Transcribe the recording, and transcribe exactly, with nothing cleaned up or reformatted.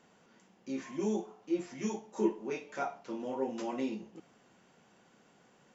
if you if you could wake up tomorrow morning